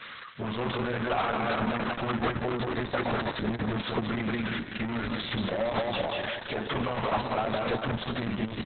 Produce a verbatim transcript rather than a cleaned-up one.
Os outros declaram também que depois do que está acontecendo sobre que não existe morte, que é tudo uma passada, que é tudo